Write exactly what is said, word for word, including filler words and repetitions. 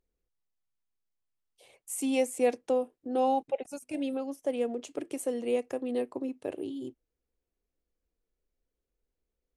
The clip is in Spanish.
Sí, es cierto. No, por eso es que a mí me gustaría mucho porque saldría a caminar con mi perrito.